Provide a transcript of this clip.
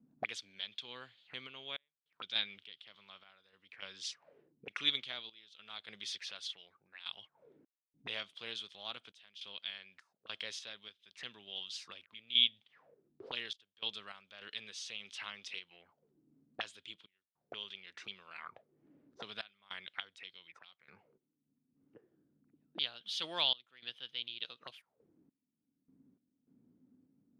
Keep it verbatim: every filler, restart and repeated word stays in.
I guess, mentor him in a way, but then get Kevin Love out of there because the Cleveland Cavaliers are not going to be successful now. They have players with a lot of potential, and like I said with the Timberwolves, like you need players to build around that are in the same timetable as the people you're building your team around. So with that in mind, I would take Obi Toppin. Yeah, so we're all in agreement that they need a, a